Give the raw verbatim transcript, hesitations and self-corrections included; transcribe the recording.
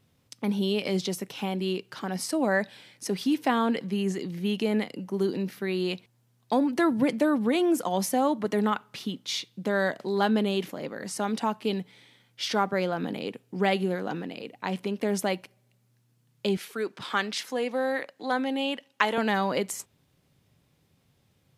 and he is just a candy connoisseur. So he found these vegan, gluten-free, um, they're, they're rings also, but they're not peach. They're lemonade flavors. So I'm talking strawberry lemonade, regular lemonade. I think there's like a fruit punch flavor lemonade. I don't know. It's